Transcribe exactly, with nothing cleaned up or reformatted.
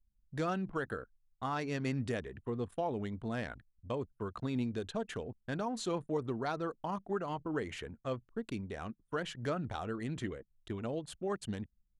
Gun Pricker. I am indebted for the following plan, both for cleaning the touch hole and also for the rather awkward operation of pricking down fresh gunpowder into it. To an old sportsman,